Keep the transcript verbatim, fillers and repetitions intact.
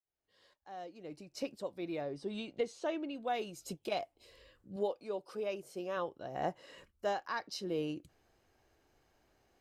uh, you know, do TikTok videos, or you, there's so many ways to get what you're creating out there that actually